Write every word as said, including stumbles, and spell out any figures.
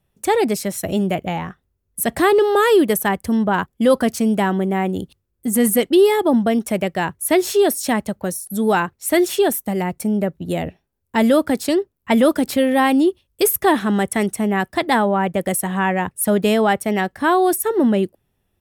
tara da casa'in da ɗaya. Tsakanin Mayu da Satumba lokacin damuna ne. Zazzaɓi ya bambanta daga Celsius sha takwas zuwa Celsius talatin da biyar. A lokacin, a lokacin rani, iskar hamatan tana kaɗawa daga Sahara, sau da yawa tana kawo sama mai